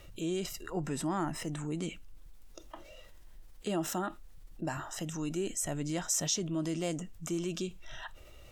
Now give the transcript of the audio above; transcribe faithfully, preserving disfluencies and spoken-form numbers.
et au besoin, faites-vous aider. Et enfin, bah, faites-vous aider, ça veut dire sachez demander de l'aide, déléguer.